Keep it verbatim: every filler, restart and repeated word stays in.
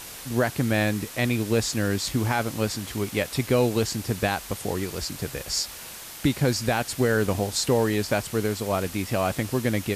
recommend any listeners who haven't listened to it yet to go listen to that before you listen to this, because that's where the whole story is. That's where there's a lot of detail. I think we're going to get